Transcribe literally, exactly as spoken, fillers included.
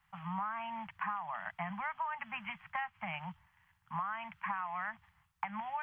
mind power. And we're going to be discussing mind power and more